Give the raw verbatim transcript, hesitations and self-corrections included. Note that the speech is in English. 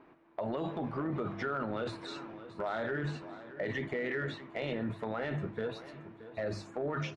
A local group of journalists, writers, educators, and philanthropists has forged